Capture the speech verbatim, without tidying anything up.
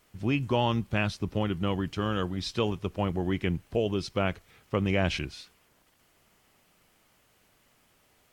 Have we gone past the point of no return, or are we still at the point where we can pull this back from the ashes?